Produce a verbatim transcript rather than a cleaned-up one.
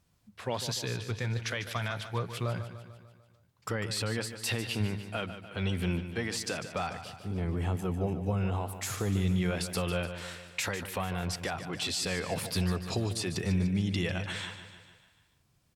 processes within the trade finance workflow. Great. So I guess taking a, an even bigger step back, you know, we have the one, one and a half trillion U S dollar trade finance gap, which is so often reported in the media.